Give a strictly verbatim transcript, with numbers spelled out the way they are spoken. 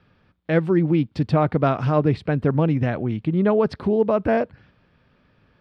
every week to talk about how they spent their money that week. And you know what's cool about that?